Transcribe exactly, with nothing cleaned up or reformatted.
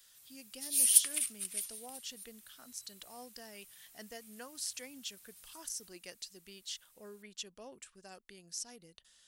He again assured me that the watch had been constant all day, and that no stranger could possibly get to the beach or reach a boat without being sighted.